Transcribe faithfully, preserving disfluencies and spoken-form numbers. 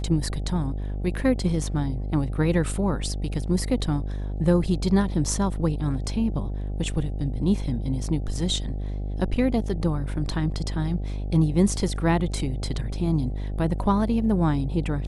to Mousqueton recurred to his mind, and with greater force, because Mousqueton, though he did not himself wait on the table, which would have been beneath him in his new position, appeared at the door from time to time, and evinced his gratitude to D'Artagnan by the quality of the wine he directed